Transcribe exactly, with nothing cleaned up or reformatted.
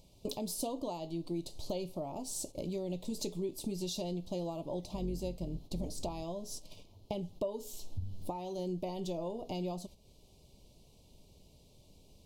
I'm so glad you agreed to play for us. You're an acoustic roots musician. You play a lot of old-time music and different styles, and both violin, banjo, and you also